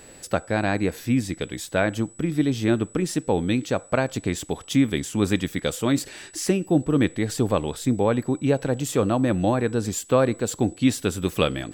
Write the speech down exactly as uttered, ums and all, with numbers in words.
Destacar a área física do estádio, privilegiando principalmente a prática esportiva em suas edificações, sem comprometer seu valor simbólico e a tradicional memória das históricas conquistas do Flamengo.